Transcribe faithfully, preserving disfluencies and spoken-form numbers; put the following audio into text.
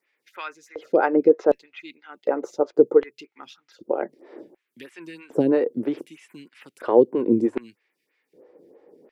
bevor sie sich vor einiger Zeit entschieden hat, ernsthafte Politik machen zu wollen. Wer sind denn seine wichtigsten Vertrauten in diesem